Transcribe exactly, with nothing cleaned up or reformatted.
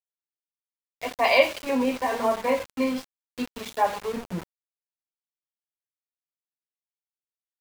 Etwa elf Kilometer nordwestlich liegt die Stadt Rüthen.